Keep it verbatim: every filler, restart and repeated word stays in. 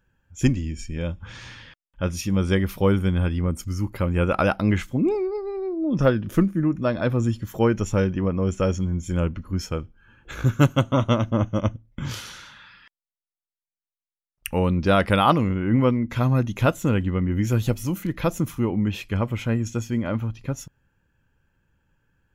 Cindy's, ja. Hat sich immer sehr gefreut, wenn halt jemand zu Besuch kam. Die hatte alle angesprungen und halt fünf Minuten lang einfach sich gefreut, dass halt jemand Neues da ist und den halt begrüßt hat. Und ja, keine Ahnung, irgendwann kam halt die Katzenallergie bei mir. Wie gesagt, ich habe so viele Katzen früher um mich gehabt, wahrscheinlich ist deswegen einfach die Katze.